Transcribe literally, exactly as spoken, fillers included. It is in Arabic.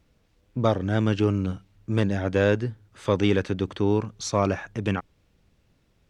برنامج من إعداد فضيلة الدكتور صالح ابن